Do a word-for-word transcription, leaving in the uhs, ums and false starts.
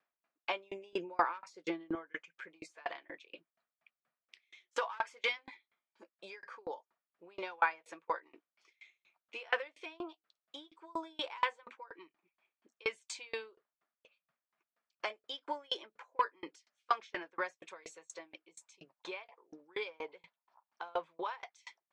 and you need more oxygen in order to produce that energy. So oxygen, you're cool. We know why it's important. The other thing, equally as important, is to, an equally important function of the respiratory system is to get rid of what?